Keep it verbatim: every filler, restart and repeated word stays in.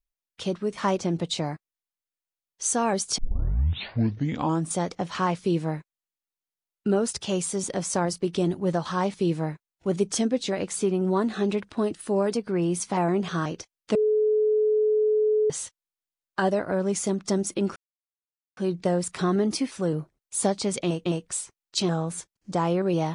Kid with high temperature. SARS two. With the onset of high fever. Most cases of SARS begin with a high fever, with the temperature exceeding one hundred point four degrees Fahrenheit. Other early symptoms include those common to flu, such as aches, chills, diarrhea,